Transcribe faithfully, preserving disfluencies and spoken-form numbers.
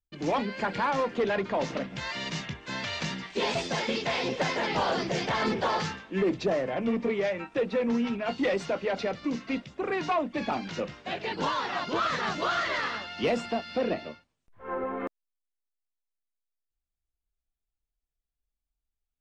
buon cacao che la ricopre. Fiesta diventa tre volte tanto. Leggera, nutriente, genuina, Fiesta piace a tutti tre volte tanto. Perché buona, buona, buona! Fiesta Ferrero.